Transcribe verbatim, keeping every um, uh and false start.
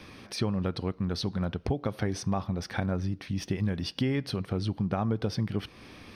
Aktion unterdrücken, das sogenannte Pokerface machen, dass keiner sieht, wie es dir innerlich geht und versuchen damit das in den Griff